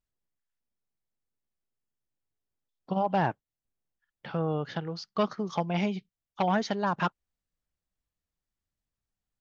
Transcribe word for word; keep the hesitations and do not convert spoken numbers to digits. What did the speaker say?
ก็แบบเธอฉันรู้สึกก็คือเขาไม่ให้เขาให้ฉันลาพัก